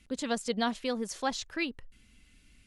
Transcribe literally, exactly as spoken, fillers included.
Which of us did not feel his flesh creep?